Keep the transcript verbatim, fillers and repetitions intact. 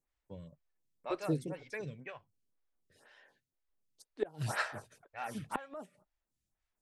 와, 나한테 한, 팩트 좀 한 이백이 같이. 넘겨. 야, 야, 이- 할만